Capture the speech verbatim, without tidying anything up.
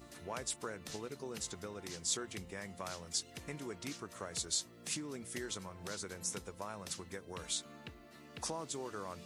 widespread political instability and surging gang violence, into a deeper crisis, fueling fears among residents that the violence would get worse. Claude's order on